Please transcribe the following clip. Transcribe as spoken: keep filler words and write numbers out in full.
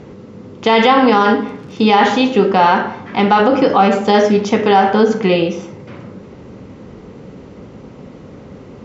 Jajangmyeon Hiyashi Chuka and Barbecued Oysters with Chipotle Glaze